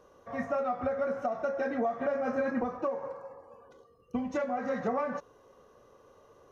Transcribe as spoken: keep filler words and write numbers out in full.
पाकिस्तान आपल्याकडे सातत्याने वाकड्या नजरेने बघतो. तुमचे माझे जवान